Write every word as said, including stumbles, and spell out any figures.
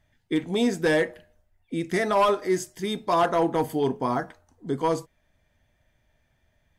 It means that ethanol is three part out of four part, because